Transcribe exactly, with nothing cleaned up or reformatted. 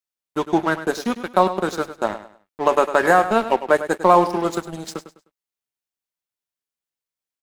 Documentació que cal presentar. La detallada al plec de clàusules administratives.